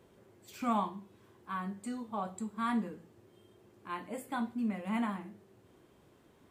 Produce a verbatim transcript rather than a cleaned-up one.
strong and too hot to handle and इस company में रहना है